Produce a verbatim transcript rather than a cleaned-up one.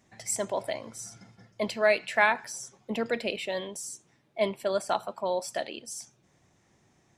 to simple things, and to write tracts, interpretations, and philosophical studies.